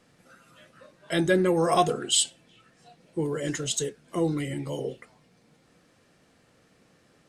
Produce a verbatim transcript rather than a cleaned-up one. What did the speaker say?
And then there were others who were interested only in gold.